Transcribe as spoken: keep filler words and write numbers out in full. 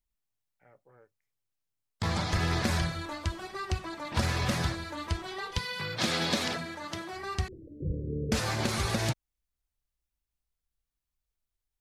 at work.